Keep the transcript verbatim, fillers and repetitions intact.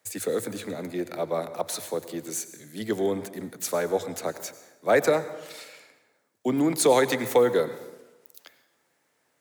was die Veröffentlichung angeht, aber ab sofort geht es wie gewohnt im Zwei-Wochen-Takt weiter. Und nun zur heutigen Folge.